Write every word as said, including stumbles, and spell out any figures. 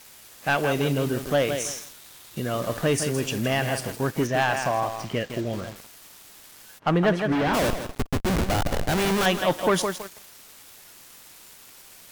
That way they know their place. You know, a place in which a man has to work his ass off to get a woman. I mean, that's reality. I mean, like, of course,